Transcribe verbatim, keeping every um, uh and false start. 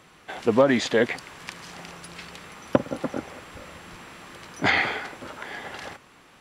the buddy stick.